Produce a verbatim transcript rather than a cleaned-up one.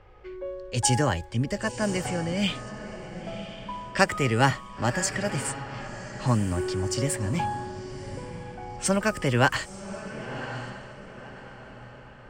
一度は行ってみたかったんですよね。カクテルは私からです。ほんの気持ちですがね。そのカクテルは